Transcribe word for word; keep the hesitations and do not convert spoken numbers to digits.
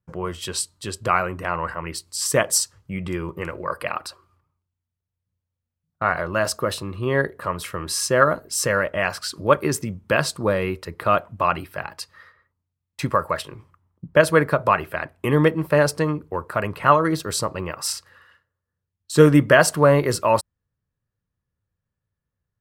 boys just, just dialing down on how many sets you do in a workout. All right, our last question here comes from Sarah. Sarah asks, what is the best way to cut body fat? Two-part question. Best way to cut body fat, intermittent fasting or cutting calories or something else? So the best way is also